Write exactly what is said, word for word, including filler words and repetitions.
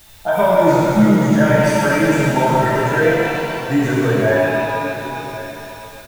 I found these huge giant springs in the lower tributary. These are really bad.